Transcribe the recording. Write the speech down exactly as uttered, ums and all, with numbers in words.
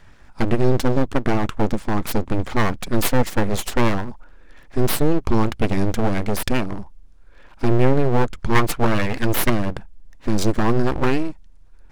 I began to look about where the fox had been caught and search for his trail, and soon Pont began to wag his tail. I merely worked Pont's way and said, "Has he gone that way?"